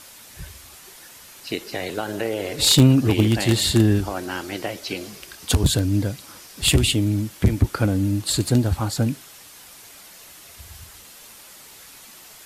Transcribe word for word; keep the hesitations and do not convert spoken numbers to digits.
心如果一直是走神的，修行并不可能是真的发生。